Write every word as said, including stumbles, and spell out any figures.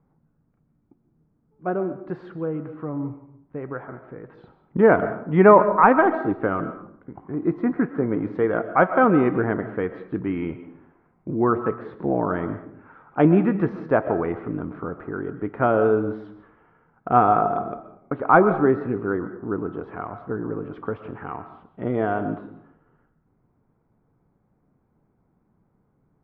I don't dissuade from the Abrahamic faiths. Yeah. You know, I've actually found, it's interesting that you say that. I've found the Abrahamic faiths to be worth exploring. I needed to step away from them for a period because uh, like I was raised in a very religious house, very religious Christian house, and